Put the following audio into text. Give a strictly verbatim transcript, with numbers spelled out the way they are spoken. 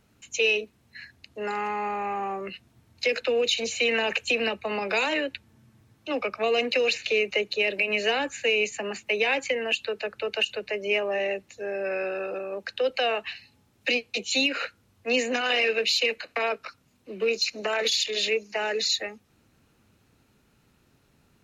детей, на те, кто очень сильно активно помогают, ну, как волонтерские такие организации, самостоятельно что-то, кто-то что-то делает, кто-то притих, не зная вообще, как быть дальше, жить дальше.